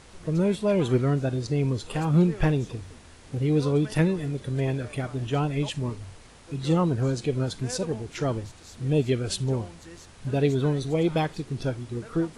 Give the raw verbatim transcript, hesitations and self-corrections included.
From those letters we learned that his name was Calhoun Pennington, that he was a lieutenant in the command of Captain John H. Morgan, a gentleman who has given us considerable trouble, and may give us more, and that he was on his way back to Kentucky to recruit